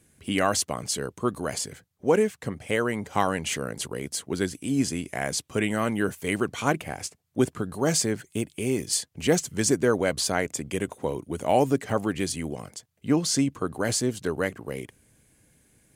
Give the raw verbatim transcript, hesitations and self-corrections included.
P R sponsor, Progressive. What if comparing car insurance rates was as easy as putting on your favorite podcast? With Progressive, it is. Just visit their website to get a quote with all the coverages you want. You'll see Progressive's direct rate.